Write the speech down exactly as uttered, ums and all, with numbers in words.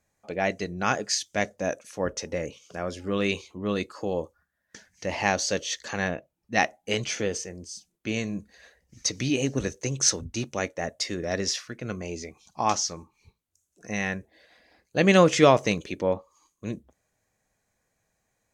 But I did not expect that for today. That was really, really cool to have such kind of that interest in being, to be able to think so deep like that too. That is freaking amazing. Awesome. And let me know what you all think, people.